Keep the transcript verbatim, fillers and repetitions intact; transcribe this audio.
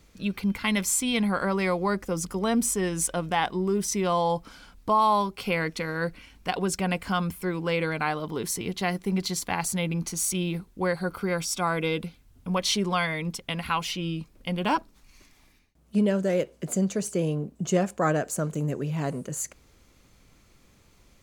You can kind of see in her earlier work those glimpses of that Lucille Ball character that was going to come through later in I Love Lucy, which I think it's just fascinating to see where her career started and what she learned and how she ended up. You know, they, it's interesting. Jeff brought up something that we hadn't discussed.